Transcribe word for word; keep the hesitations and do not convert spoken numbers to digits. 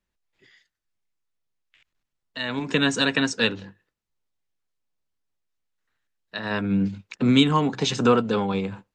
آه، ممكن أسألك أنا سؤال؟ آم، مين هو مكتشف الدورة الدموية؟